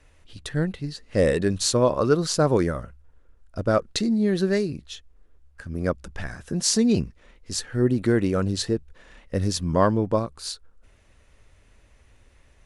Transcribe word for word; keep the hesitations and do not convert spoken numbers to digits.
He turned his head and saw a little Savoyard, about ten years of age, coming up the path and singing, his hurdy-gurdy on his hip and his marmot box.